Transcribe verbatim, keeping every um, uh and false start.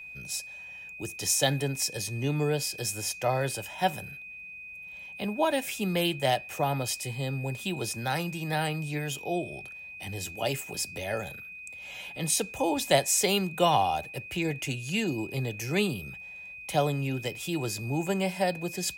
with descendants as numerous as the stars of heaven? And what if he made that promise to him when he was ninety-nine years old and his wife was barren? And suppose that same God appeared to you in a dream, telling you that he was moving ahead with his